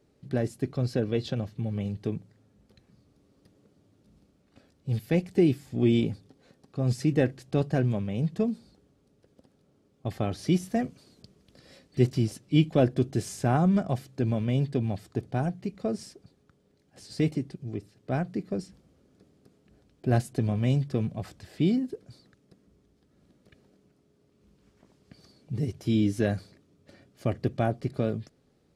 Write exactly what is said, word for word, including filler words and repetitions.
implies the conservation of momentum. In fact, if we consider total momentum of our system, that is equal to the sum of the momentum of the particles associated with particles plus the momentum of the field, that is uh, for the particle